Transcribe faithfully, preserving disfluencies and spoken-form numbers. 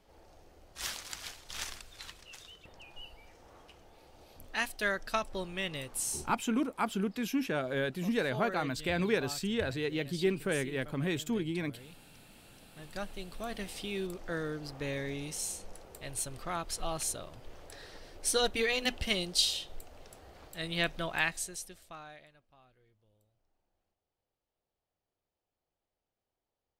After a couple minutes. Absolut, absolut. Det synes jeg, øh, det synes jeg, der i høj grad man skal. Nu vil jeg da sige, altså jeg, jeg gik ind før jeg, jeg kom her i studiet, gik ind og I've gotten quite a few herbs, berries, and some crops also. So if you're in a pinch and you have no access to fire and a pottery bowl.